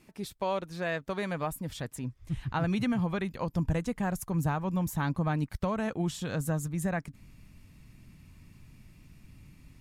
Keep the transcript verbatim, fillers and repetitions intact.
Taký šport, že to vieme vlastne všetci. Ale my ideme hovoriť o tom pretekárskom závodnom sánkovaní, ktoré už zase vyzerá...